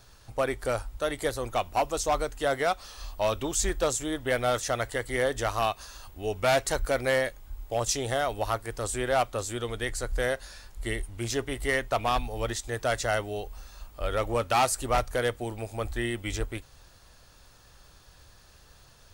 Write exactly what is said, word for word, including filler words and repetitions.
पर एक तरीके से उनका भव्य स्वागत किया गया। और दूसरी तस्वीर बेनर चाणक्य की है, जहां वो बैठक करने पहुंची हैं, वहां की तस्वीर है। आप तस्वीरों में देख सकते हैं कि बीजेपी के तमाम वरिष्ठ नेता, चाहे वो रघुवर दास की बात करें, पूर्व मुख्यमंत्री, बीजेपी